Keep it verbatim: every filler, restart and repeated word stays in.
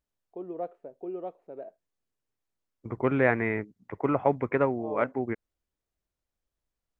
كله ركفه، كله ركفه بقى. بكل يعني بكل حب كده اه. وقلبه بي...